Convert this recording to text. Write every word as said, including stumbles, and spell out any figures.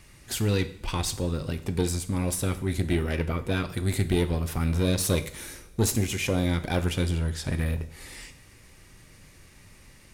it's really possible that like the business model stuff, we could be right about that. Like we could be able to fund this. Like listeners are showing up, advertisers are excited.